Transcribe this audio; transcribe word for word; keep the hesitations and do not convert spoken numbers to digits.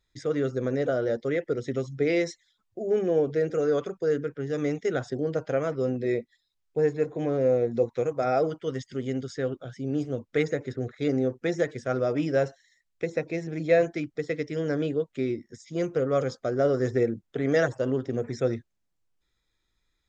episodios de manera aleatoria, pero si los ves uno dentro de otro, puedes ver precisamente la segunda trama donde puedes ver cómo el doctor va autodestruyéndose a a sí mismo, pese a que es un genio, pese a que salva vidas, pese a que es brillante y pese a que tiene un amigo que siempre lo ha respaldado desde el primer hasta el último episodio.